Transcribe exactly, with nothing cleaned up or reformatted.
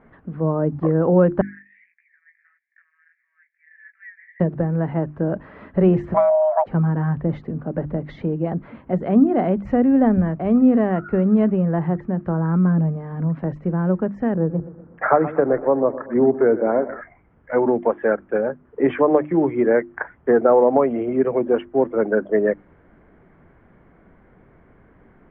vagy oltás esetben lehet részt venni, ha már átestünk a betegségen. Ez ennyire egyszerű lenne, ennyire könnyedén lehetne talán már a nyáron fesztiválokat szervezni? Hál' Istennek vannak jó példák Európa szerte, és vannak jó hírek, például a mai hír, hogy a sportrendezvények